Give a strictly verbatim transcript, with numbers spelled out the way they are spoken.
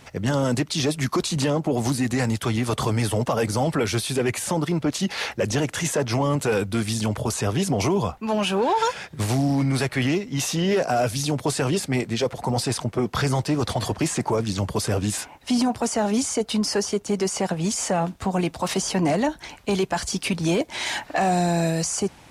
Eh bien, des petits gestes du quotidien pour vous aider à nettoyer votre maison, par exemple. Je suis avec Sandrine Petit, la directrice adjointe de Vision Pro Service. Bonjour. Bonjour. Vous nous accueillez ici à Vision Pro Service, mais déjà pour commencer, est-ce qu'on peut présenter votre entreprise? C'est quoi Vision Pro Service? Vision Pro Service, c'est une société de services pour les professionnels et les particuliers. Euh, c'est